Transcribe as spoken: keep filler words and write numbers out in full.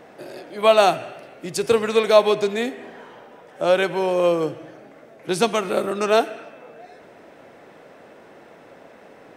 ఇవాళ ఈ చిత్రం విడుదల కాబోతుంది. రేపు డిసెంబర్ రెండున